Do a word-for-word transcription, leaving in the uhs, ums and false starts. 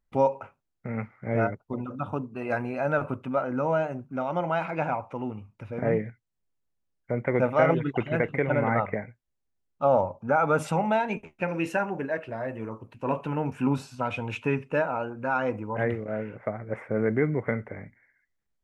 فوق. اه ايوه كنا طبعا. بناخد يعني، انا كنت بقى اللي هو لو عملوا معايا حاجه هيعطلوني، انت فاهمني. ايوه، فانت كنت ففي بتعمل، اغلب كنت الاحيان كنت انا بتاكلهم اللي معاك بعمل. يعني. اه لا بس هم يعني كانوا بيساهموا بالاكل عادي، ولو كنت طلبت منهم فلوس عشان نشتري بتاع ده عادي برضه. ايوه ايوه صح، بس اللي بيطبخ انت يعني.